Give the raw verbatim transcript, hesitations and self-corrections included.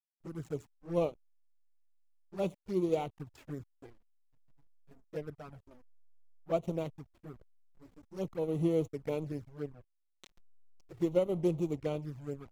But it says, look, let's do the act of truth thing. David Donahue. What's an act of truth? Look, over here is the Ganges River. If you've ever been to the Ganges River,